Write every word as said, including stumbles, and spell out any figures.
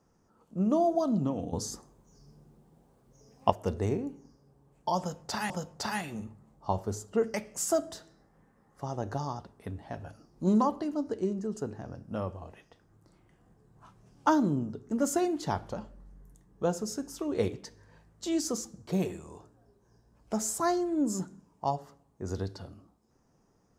No one knows of the day or the time, the time of his return except Father God in heaven. Not even the angels in heaven know about it. And in the same chapter, verses six through eight, Jesus gave the signs of his return.